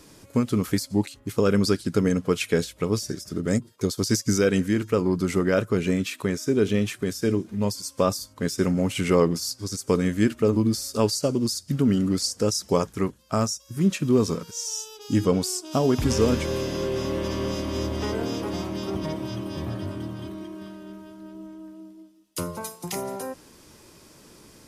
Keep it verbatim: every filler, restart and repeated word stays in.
quanto no Facebook, e falaremos aqui também no podcast para vocês, tudo bem? Então, se vocês quiserem vir para Ludo, jogar com a gente, conhecer a gente, conhecer o nosso espaço, conhecer um monte de jogos, vocês podem vir para Ludos aos sábados e domingos, das quatro às vinte e duas horas. E vamos ao episódio.